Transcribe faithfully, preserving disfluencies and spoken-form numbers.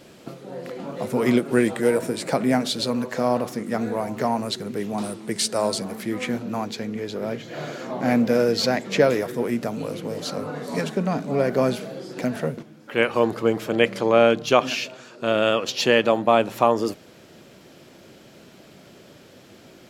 I thought he looked really good. I thought there's a couple of youngsters on the card. I think young Ryan Garner's going to be one of the big stars in the future, nineteen years of age. And uh, Zach Jelly, I thought he'd done well as well. So, yeah, it was a good night. All our guys came through. Great homecoming for Nicola. Josh uh, was cheered on by the fans as